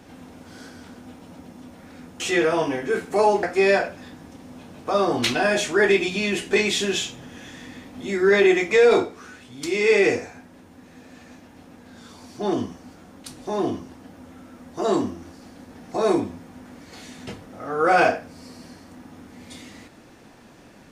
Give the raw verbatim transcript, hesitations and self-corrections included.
Shit on there. Just fold like that. Boom. Nice ready to use pieces. You ready to go. Yeah. Hmm. Hmm. Hmm. Hmm. Alright.